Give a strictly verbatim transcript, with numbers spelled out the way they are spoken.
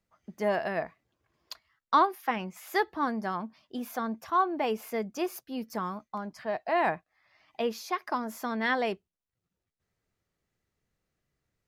de eux. Enfin, cependant, ils sont tombés se disputant entre eux, et chacun s'en allait